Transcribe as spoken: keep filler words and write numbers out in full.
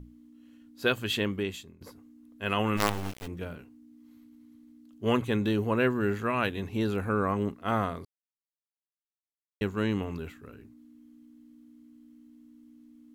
selfish ambitions, and on and on we can go. One can do whatever is right in his or her own eyes. Give room on this road.